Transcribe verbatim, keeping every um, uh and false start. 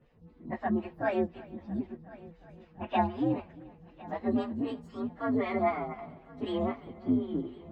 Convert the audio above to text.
da família Coelho, aquela menina, mas eu nem tinha quando era criança que